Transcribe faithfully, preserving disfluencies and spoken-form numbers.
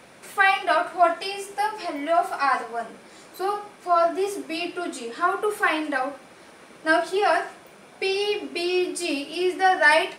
Find out what is the value of R one. So for this B to G, how to find out? Now here P B G is the right